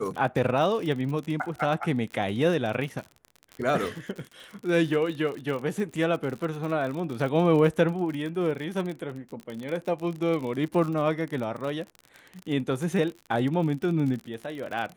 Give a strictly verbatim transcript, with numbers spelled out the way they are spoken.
aterrado y al mismo tiempo estaba que me caía de la risa. Claro. O sea, yo, yo, yo me sentía la peor persona del mundo. O sea, ¿cómo me voy a estar muriendo de risa mientras mi compañero está a punto de morir por una vaca que lo arrolla? Y entonces él, hay un momento en donde empieza a llorar.